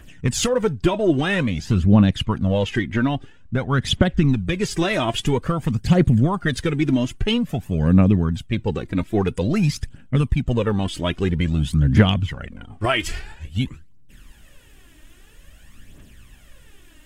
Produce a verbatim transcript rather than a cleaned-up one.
It's sort of a double whammy, says one expert in the Wall Street Journal, that we're expecting the biggest layoffs to occur for the type of worker it's going to be the most painful for. In other words, people that can afford it the least are the people that are most likely to be losing their jobs right now. Right. You...